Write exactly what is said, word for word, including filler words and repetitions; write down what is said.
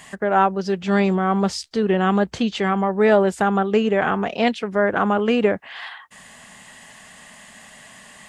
I was a dreamer. I'm a student. I'm a teacher. I'm a realist. I'm a leader. I'm an introvert. I'm a leader.